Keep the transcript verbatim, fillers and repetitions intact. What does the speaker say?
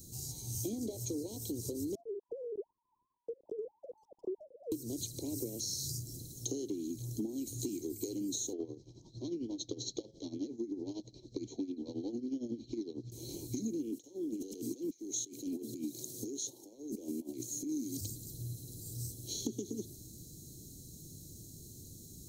And after walking for many made much progress. Teddy, my feet are getting sore. I must have stepped on every rock between Wallonia and here. You didn't tell me that adventure seeking would be this hard on my feet.